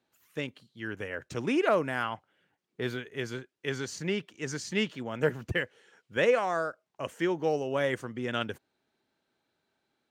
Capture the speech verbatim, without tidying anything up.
think you're there. Toledo now is a is a is a sneak is a sneaky one. They're they're they are a field goal away from being undefeated.